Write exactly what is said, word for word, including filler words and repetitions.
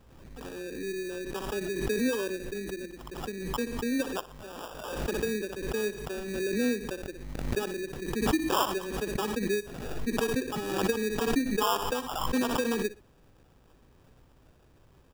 eh, la parte interiore, quindi la distrazione intestina, sapendo che questo è un elemento che ha delle specificità, abbiamo cercato di, di abbiamo ipotizzata una forma di